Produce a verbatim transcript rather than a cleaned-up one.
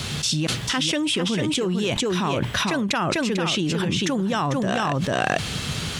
他升学或者就业靠证照，这个是一个很重要的重要的